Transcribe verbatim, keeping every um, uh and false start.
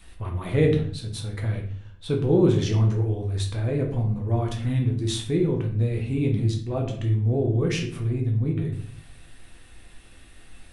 "By my head," said Sir Kay. "Sir Bors is yonder all this day upon the right hand of this field, and there he and his blood do more worshipfully than we do."